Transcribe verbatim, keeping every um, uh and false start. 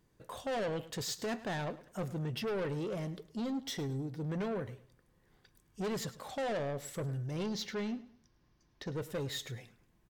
call to step out of the majority and into the minority. It is a call from the mainstream to the face stream.